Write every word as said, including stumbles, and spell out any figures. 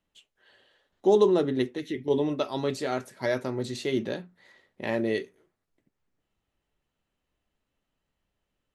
Gollum'la birlikte ki Gollum'un da amacı artık hayat amacı şeydi. Yani